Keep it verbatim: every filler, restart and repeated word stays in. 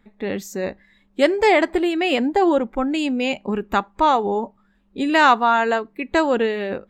characters எந்த இடத்துலையுமே எந்த ஒரு பொண்ணையுமே ஒரு தப்பாவோ இல்லை அவளை கிட்ட ஒரு